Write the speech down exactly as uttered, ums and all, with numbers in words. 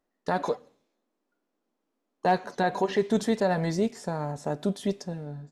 T'as accro- t'as- t'as accroché tout de suite à la musique, ça, ça a tout de suite. euh,